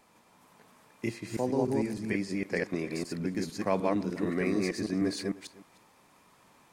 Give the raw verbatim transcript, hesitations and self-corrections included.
If you follow these basic techniques, the biggest problem that remains is missing.